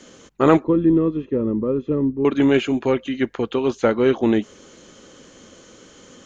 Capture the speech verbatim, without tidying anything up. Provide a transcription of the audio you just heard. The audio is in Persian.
منم کلی نازش کردم، بعدش هم بردیمش اون پارکی که پاتوق سگای خونه